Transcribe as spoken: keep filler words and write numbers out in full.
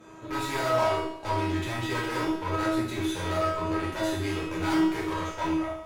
Si era dol o d'indigència greu, podrà exigir-se la responsabilitat civil o penal que corresponga.